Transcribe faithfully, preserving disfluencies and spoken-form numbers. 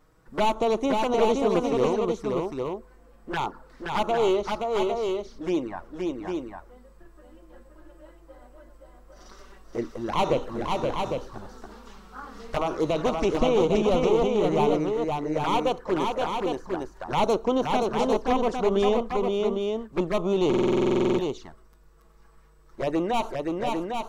بعد ثلاثين سنة قديش بمثله؟ نعم هذا ايش؟ هذا ايش؟ لينيا لينيا لينيا العدد العدد عدد طبعا اذا قلت كي هي هي يعني يعني عدد كونستانت عدد كونستانت العدد كونستانت مرتبط بمين بمين بالبوبوليشن يعني الناس يعني الناس الناس